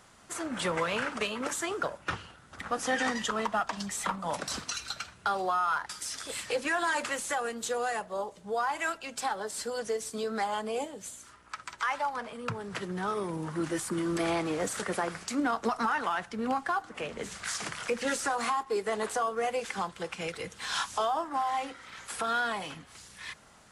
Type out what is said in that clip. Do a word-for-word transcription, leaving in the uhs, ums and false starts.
Enjoy being single. What's there to enjoy about being single? A lot. If your life is so enjoyable, why don't you tell us who this new man is? I don't want anyone to know who this new man is because I do not want my life to be more complicated. If you're so happy, then it's already complicated. All right, fine.